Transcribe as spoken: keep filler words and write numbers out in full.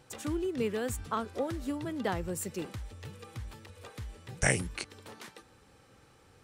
truly mirrors our own human diversity. Thank